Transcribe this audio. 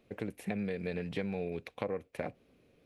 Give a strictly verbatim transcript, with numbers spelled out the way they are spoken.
فكرة تنام من الجيم وتقرر